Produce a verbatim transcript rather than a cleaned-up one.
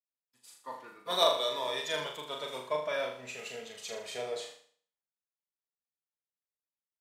Kopię do... No dobra, no jedziemy tu do tego kopa, ja bym się już nie będzie chciał wsiadać.